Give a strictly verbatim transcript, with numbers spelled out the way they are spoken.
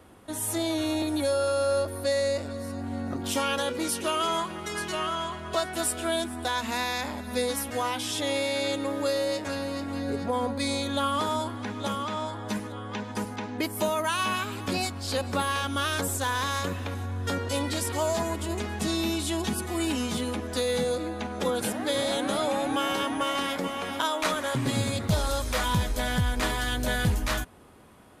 Seen your face. I'm trying to be strong, strong, but the strength I have is washing away. It won't be long, long before I get you by my side and just hold you, tease you, squeeze you, tell you what's been on my mind. I wanna be